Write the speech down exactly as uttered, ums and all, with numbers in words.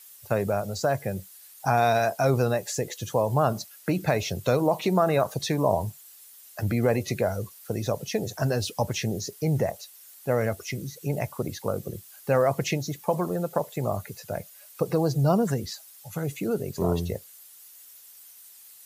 I'll tell you about in a second, uh, over the next six to twelve months. Be patient. Don't lock your money up for too long, and be ready to go for these opportunities. And there's opportunities in debt. There are opportunities in equities globally. There are opportunities probably in the property market today. But there was none of these, or very few of these mm. last year.